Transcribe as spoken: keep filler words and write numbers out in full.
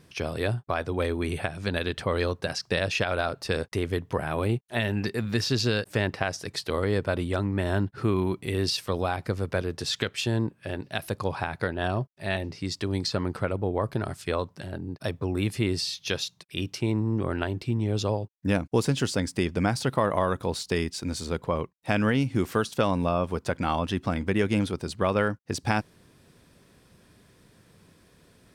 Australia. By the way, we have an editorial desk there. Shout out to David Browie. And this is a fantastic story about a young man who is, for lack of a better description, an ethical hacker now. And he's doing some incredible work in our field. And I believe he's just eighteen or nineteen years old. Yeah. Well, it's interesting, Steve. The MasterCard article states, and this is a quote, Henry, who first fell in love with technology playing video games with his brother, his path